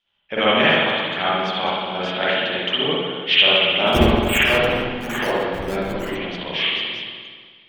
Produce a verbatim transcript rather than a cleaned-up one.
Er war mehrfach Dekanatspartner des Architektur-, Stadt- und Landesbauausschusses und Vorsitzender des Prüfungsausschusses.